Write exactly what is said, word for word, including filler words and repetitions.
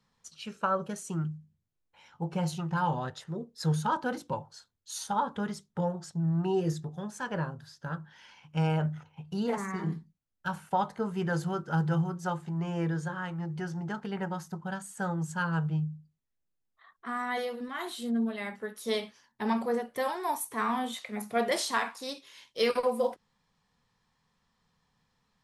Te falo que assim, o casting tá ótimo, são só atores bons. Só atores bons mesmo, consagrados, tá? É, e Tá. assim, a foto que eu vi das ro a da Rua dos Alfineiros, ai meu Deus, me deu aquele negócio no coração, sabe? Ah, eu imagino, mulher, porque é uma coisa tão nostálgica, mas pode deixar que eu vou